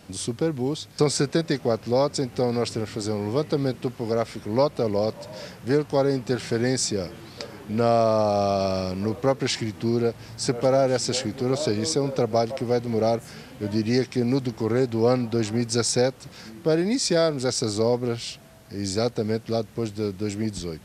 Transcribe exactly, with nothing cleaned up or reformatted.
do Superbus. São setenta e quatro lotes, então nós temos que fazer um levantamento topográfico lote a lote, ver qual é a interferência na no própria escritura, separar essa escritura, ou seja, isso é um trabalho que vai demorar, eu diria que no decorrer do ano dois mil e dezassete, para iniciarmos essas obras exatamente lá depois de dois mil e dezoito.